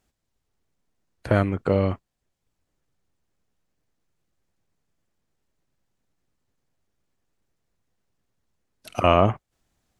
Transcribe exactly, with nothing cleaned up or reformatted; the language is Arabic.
فاهمك اه. اه